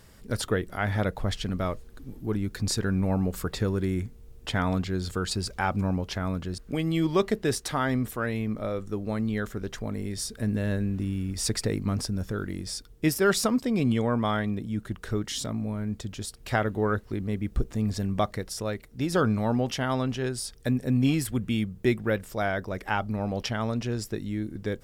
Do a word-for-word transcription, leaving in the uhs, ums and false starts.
That's great. I had a question about what do you consider normal fertility challenges versus abnormal challenges. When you look at this time frame of the one year for the twenties and then the six to eight months in the thirties, is there something in your mind that you could coach someone to just categorically maybe put things in buckets like these are normal challenges and, and these would be big red flag like abnormal challenges that you that